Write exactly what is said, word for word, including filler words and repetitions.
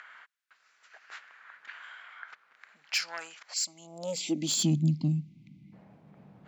джой смени собеседника